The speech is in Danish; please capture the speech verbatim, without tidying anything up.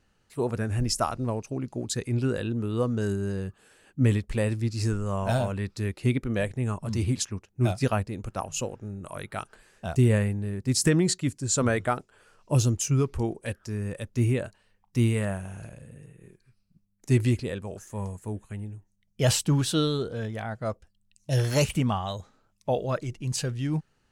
hvordan han i starten var utrolig god til at indlede alle møder med, med lidt plattevittigheder ja. og lidt uh, kække bemærkninger, og mm. det er helt slut. Nu er ja. direkte ind på dagsordenen og i gang. Ja. Det, er en, det er et stemningsskifte, som er i gang, og som tyder på, at, at det her, det er, det er virkelig alvor for, for Ukraine nu. Jeg stussede, Jakob, rigtig meget over et interview,